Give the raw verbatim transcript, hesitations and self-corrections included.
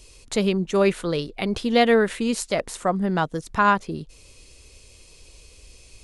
to him joyfully, and he led her a few steps from her mother's party.